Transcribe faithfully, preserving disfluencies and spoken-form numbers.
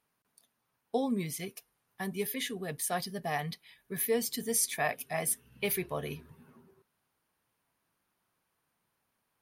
AllMusic and the official website of the band refers to this track as "Everybody".